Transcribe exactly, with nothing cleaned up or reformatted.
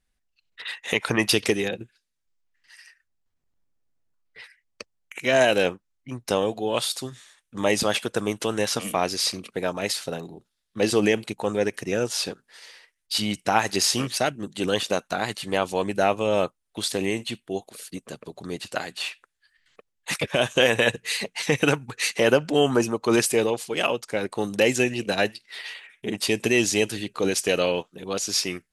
É quando a gente é criança. Cara, então eu gosto, mas eu acho que eu também tô nessa fase assim de pegar mais frango. Mas eu lembro que quando eu era criança, de tarde assim, sabe? De lanche da tarde, minha avó me dava costelinha de porco frita pra eu comer de tarde. Cara, Era, era bom, mas meu colesterol foi alto, cara. Com dez anos de idade, eu tinha trezentos de colesterol, negócio assim.